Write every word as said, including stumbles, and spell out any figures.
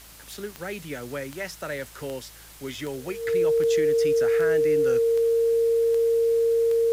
Absolute Radio, where yesterday, of course, was your weekly opportunity to hand in the